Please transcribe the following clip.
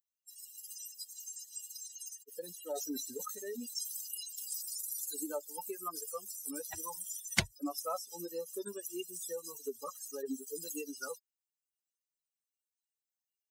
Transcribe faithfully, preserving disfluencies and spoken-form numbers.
De printplaten is nu opgeruimd. Dus die laten we ook even langs de kant om uit te drogen. En als laatste onderdeel kunnen we eventueel nog de bak waarin de onderdelen zelf